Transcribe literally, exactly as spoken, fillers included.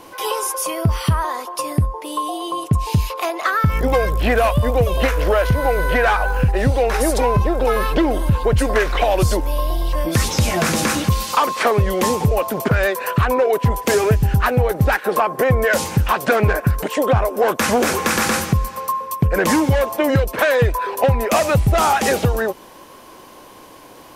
You gonna get up, you gonna get dressed, you gonna get out, and you gonna, you gonna, you gonna do what you've been called to do. I'm telling you, when you going through pain, I know what you feeling. I know exactly, cause I've been there, I've done that, but you gotta work through it. And if you work through your pain, on the other side is a reward.